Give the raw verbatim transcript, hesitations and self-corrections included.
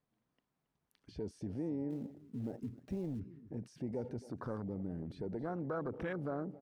שהסיבים מאיטים את ספיגת הסוכר במים. כשהדגן בא בטבע,